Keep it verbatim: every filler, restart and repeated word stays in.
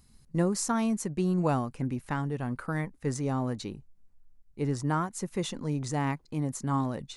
No science of being well can be founded on current physiology. It is not sufficiently exact in its knowledge.